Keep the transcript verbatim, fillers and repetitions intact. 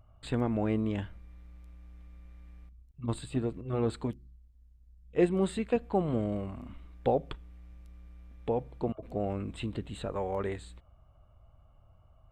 Se llama Moenia. No sé si lo- no lo escucho. Es música como pop, pop como con sintetizadores.